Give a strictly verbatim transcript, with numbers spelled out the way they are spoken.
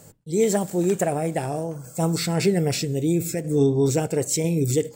Les employés travaillent dehors. Quand vous changez de machinerie, vous faites vos, vos entretiens, vous êtes